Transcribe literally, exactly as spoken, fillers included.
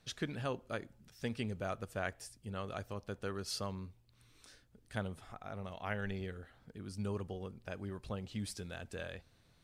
just couldn't help like thinking about the fact, you know, I thought that there was some kind of, I don't know, irony, or it was notable that we were playing Houston that day.